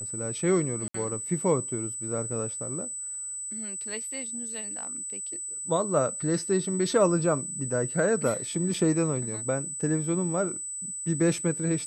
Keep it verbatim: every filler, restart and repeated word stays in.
Mesela şey oynuyorum bu Hmm. ara. FIFA atıyoruz biz arkadaşlarla. Hmm, PlayStation üzerinden mi peki? Valla PlayStation beşi alacağım bir dahaki aya da. Şimdi şeyden oynuyorum. Ben televizyonum var. Bir beş metre